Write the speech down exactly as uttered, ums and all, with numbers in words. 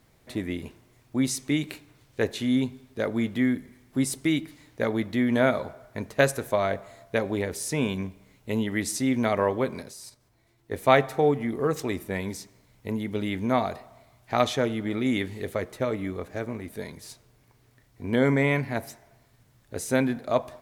to thee. We speak that ye that we do we speak that we do know, and testify that we have seen, and ye receive not our witness. If I told you earthly things, and ye believe not, how shall you believe if I tell you of heavenly things? And no man hath ascended up